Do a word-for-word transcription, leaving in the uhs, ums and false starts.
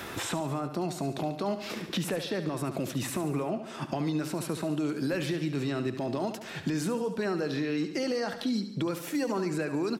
cent vingt ans, cent trente ans, qui s'achève dans un conflit sanglant. En mille neuf cent soixante-deux, l'Algérie devient indépendante. Les Européens d'Algérie et les Harkis doivent fuir dans l'Hexagone